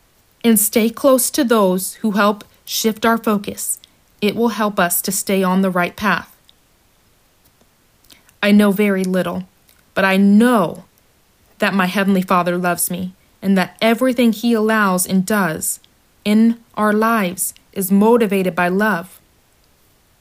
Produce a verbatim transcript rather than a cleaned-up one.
and stay close to those who help shift our focus. It will help us to stay on the right path. I know very little, but I know that my Heavenly Father loves me and that everything He allows and does in our lives is motivated by love.